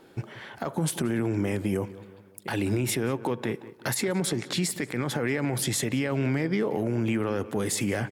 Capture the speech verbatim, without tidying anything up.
a construir un medio. Al inicio de Ocote, hacíamos el chiste que no sabríamos si sería un medio o un libro de poesía.